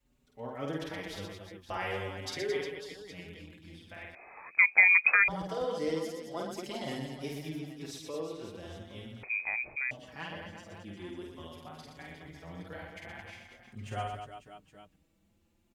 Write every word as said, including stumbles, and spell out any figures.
or other types of biomaterials. Maybe you use back. One of those is, once again, if you dispose of them in patterns, like you do with most plastic bags when you throw in the grab trash. Drop, drop, drop, drop.